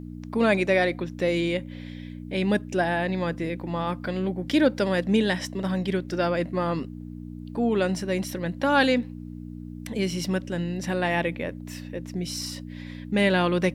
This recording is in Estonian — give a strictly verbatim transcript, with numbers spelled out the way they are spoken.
kunagi tegelikult ei, ei mõtle niimoodi, kui ma hakkan lugu kirjutama, et millest ma tahan kirjutada, vaid ma kuulan seda instrumentaali ja siis mõtlen selle järgi, et, et mis meeleolu tekib.